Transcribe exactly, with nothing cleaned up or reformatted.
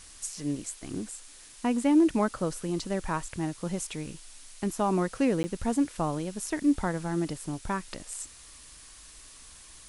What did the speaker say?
in these things, I examined more closely into their past medical history, and saw more clearly the present folly of a certain part of our medicinal practice.